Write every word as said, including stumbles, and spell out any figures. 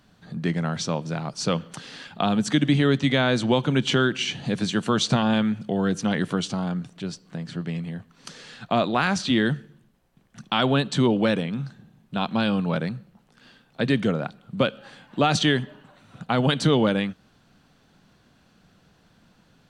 digging ourselves out. So um, it's good to be here with you guys. Welcome to church. If it's your first time or it's not your first time, just thanks for being here. Uh, last year, I went to a wedding, not my own wedding. I did go to that. But last year, I went to a wedding.